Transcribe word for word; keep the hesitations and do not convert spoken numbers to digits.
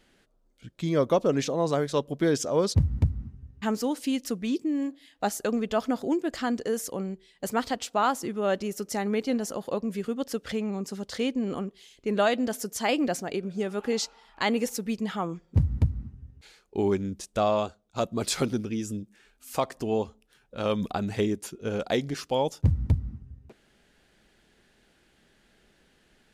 Ging, gab ja nicht anders, habe ich gesagt, probiere es aus. Wir haben so viel zu bieten, was irgendwie doch noch unbekannt ist und es macht halt Spaß, über die sozialen Medien das auch irgendwie rüberzubringen und zu vertreten und den Leuten das zu zeigen, dass wir eben hier wirklich einiges zu bieten haben. Und da hat man schon einen riesen Faktor ähm, an Hate äh, eingespart.